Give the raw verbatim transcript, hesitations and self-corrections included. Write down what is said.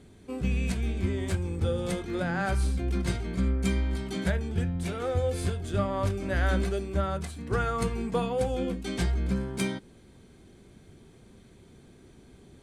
In the glass, and little Sir John and the nut brown bowl.